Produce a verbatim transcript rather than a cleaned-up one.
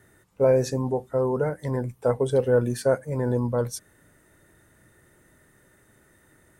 La desembocadura en el Tajo se realiza en el embalse.